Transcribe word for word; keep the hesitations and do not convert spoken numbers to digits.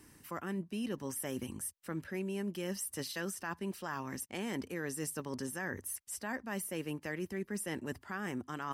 For unbeatable savings, from premium gifts to show-stopping flowers and irresistible desserts, start by saving thirty-three percent with Prime on all